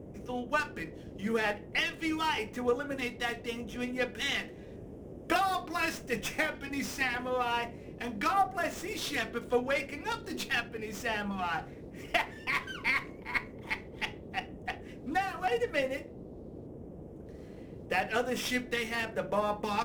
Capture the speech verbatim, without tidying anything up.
lethal weapon. You have every right to eliminate that danger in your band. God bless the Japanese samurai, and God bless Sea Shepherd for waking up the Japanese samurai. Now, wait a minute. That other ship they have, the Barbark,